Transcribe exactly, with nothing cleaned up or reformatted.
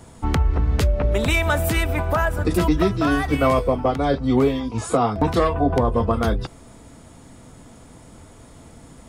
Hiki kijiji kina wapambanaji wengi sana. Wito wangu kwa wapambanaji,